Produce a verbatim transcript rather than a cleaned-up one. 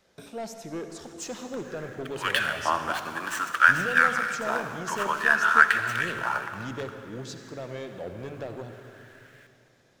플라스틱을 섭취하고 있다는 보고서가 나왔습니다. 일 년간 섭취하는 미세 플라스틱 양이 이백오십 그램을 넘는다고 합니다.